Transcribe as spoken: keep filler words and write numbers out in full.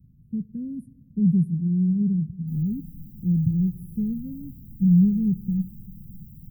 hit those, they just light up white or bright silver and really attract